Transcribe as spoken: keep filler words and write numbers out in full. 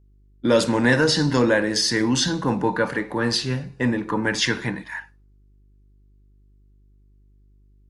Las monedas en dólares se usan con poca frecuencia en el comercio general.